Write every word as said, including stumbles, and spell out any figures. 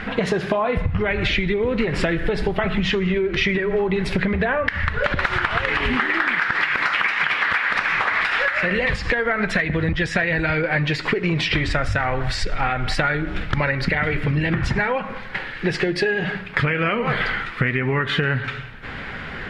S S five, great studio audience. So first of all, thank you to your studio audience for coming down. So let's go around the table and just say hello and just quickly introduce ourselves. Um, so my name's Gary from Leamington Hour. Let's go to Clay Lowe, Radio Warwickshire.